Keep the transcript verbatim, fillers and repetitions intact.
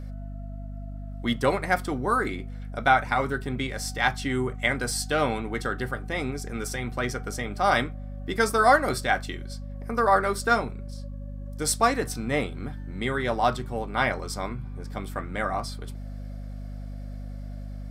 We don't have to worry about how there can be a statue and a stone, which are different things, in the same place at the same time, because there are no statues, and there are no stones. Despite its name, Mereological Nihilism, this comes from meros, which